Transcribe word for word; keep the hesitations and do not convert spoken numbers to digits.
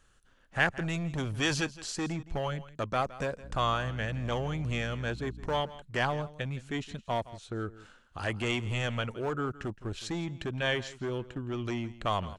Happening to visit City Point about that time, and knowing him as a prompt, gallant, and efficient officer, I gave him an order to proceed to Nashville to relieve Thomas.